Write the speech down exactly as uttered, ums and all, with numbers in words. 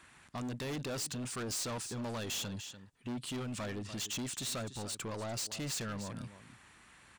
On the day destined for his self-immolation, Rikyū invited his chief disciples to a last tea ceremony.